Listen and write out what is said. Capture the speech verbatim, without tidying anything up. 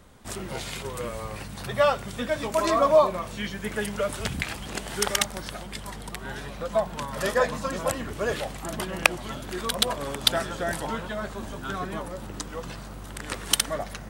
Les gars, les gars disponibles là-bas. Si j'ai des cailloux là, je vais à l'approche là. Attends, les gars qui sont disponibles, venez. Les autres, c'est un gant. Ceux qui restent sur le terrain, voilà.